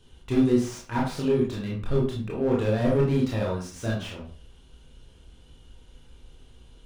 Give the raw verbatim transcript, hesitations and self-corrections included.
To this absolute and impotent order every detail is essential.